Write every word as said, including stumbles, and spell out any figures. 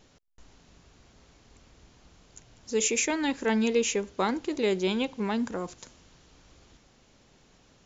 защищенное хранилище в банке для денег в minecraft